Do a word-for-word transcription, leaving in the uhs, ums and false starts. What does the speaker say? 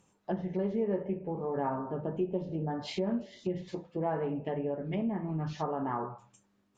Església de tipus rural, de petites dimensions i estructurada interiorment en una sola nau.